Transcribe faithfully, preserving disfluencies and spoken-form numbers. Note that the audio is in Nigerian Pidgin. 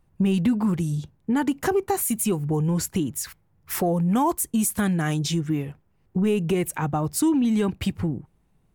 Maiduguri na the capital city of Borno State for northeastern Nigeria, wey get about two million people.